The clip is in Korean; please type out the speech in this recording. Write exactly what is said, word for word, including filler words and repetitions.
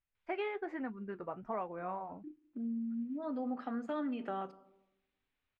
책 읽으시는 분들도 많더라고요. 음, 어, 너무 감사합니다.